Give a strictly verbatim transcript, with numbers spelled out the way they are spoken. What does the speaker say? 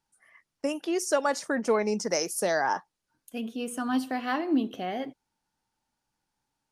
Thank you so much for joining today, Sarah. Thank you so much for having me, Kit.